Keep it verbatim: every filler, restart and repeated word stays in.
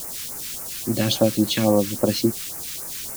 Даша отвечала вопросительно.